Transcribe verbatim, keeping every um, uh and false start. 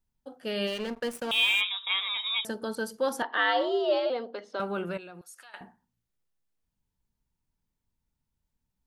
que él empezó con su esposa, ahí él empezó a volverla a buscar.